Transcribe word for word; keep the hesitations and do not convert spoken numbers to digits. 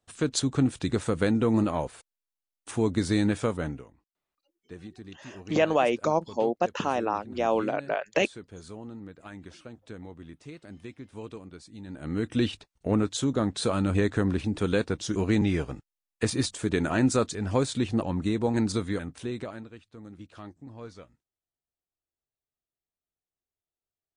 für zukünftige Verwendungen auf. Vorgesehene Verwendung. Nhân vậy con hữu bách thai lạng giàu là nền tích. Für Personen mit eingeschränkter Mobilität entwickelt wurde und es ihnen ermöglicht, ohne Zugang zu einer herkömmlichen Toilette zu urinieren. Es ist für den Einsatz in häuslichen Umgebungen sowie in Pflegeeinrichtungen wie Krankenhäusern.